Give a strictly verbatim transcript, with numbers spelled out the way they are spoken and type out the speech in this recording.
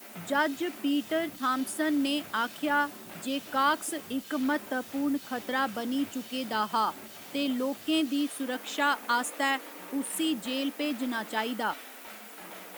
जज Peter Thompson ने आखेआ जे काक्स इक म्हत्तवपूर्ण खतरा बनी चुके दा हा ते लोकें दी सुरक्षा आस्तै उस्सी जेल भेजना चाहिदा।